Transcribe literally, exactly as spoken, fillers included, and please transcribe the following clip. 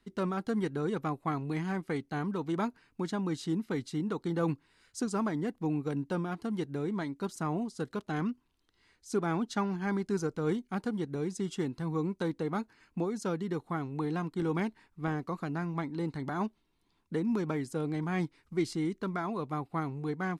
Tâm áp thấp nhiệt đới ở vào khoảng mười hai phẩy tám độ Vĩ Bắc, một trăm mười chín phẩy chín độ Kinh Đông. Sức gió mạnh nhất vùng gần tâm áp thấp nhiệt đới mạnh cấp sáu, giật cấp tám. Dự báo trong hai mươi tư giờ tới, áp thấp nhiệt đới di chuyển theo hướng Tây Tây Bắc, mỗi giờ đi được khoảng mười lăm ki lô mét và có khả năng mạnh lên thành bão. Đến mười bảy giờ ngày mai, vị trí tâm bão ở vào khoảng mười ba